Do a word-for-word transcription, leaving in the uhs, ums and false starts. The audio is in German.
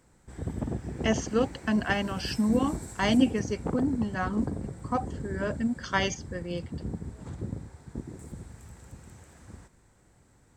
Es wird an einer Schnur einige Sekunden lang in Kopfhöhe im Kreis bewegt.